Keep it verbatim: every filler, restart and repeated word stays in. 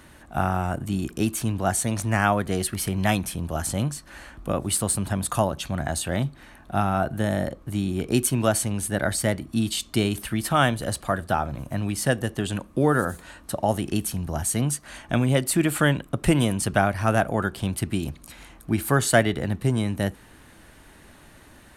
uh, the eighteen blessings. Nowadays we say nineteen blessings, but we still sometimes call it Shemona Esrei. Uh, the the eighteen blessings that are said each day three times as part of davening. And we said that there's an order to all the eighteen blessings, and we had two different opinions about how that order came to be. We first cited an opinion that